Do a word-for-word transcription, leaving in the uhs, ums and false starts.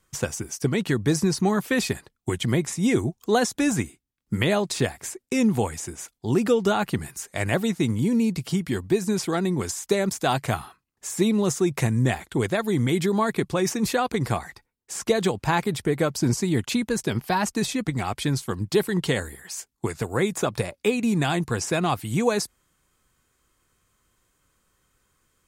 processes to make your business more efficient, which makes you less busy. Mail checks, invoices, legal documents, and everything you need to keep your business running with Stamps dot com. Seamlessly connect with every major marketplace and shopping cart. Schedule package pickups and see your cheapest and fastest shipping options from different carriers, with rates up to eighty-nine percent off U S